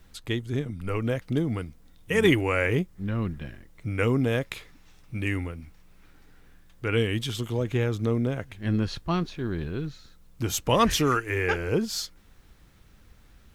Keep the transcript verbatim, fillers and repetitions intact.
gave to him. No Neck Newman. Anyway. No neck. No Neck Newman. But anyway, he just looks like he has no neck. And the sponsor is? The sponsor is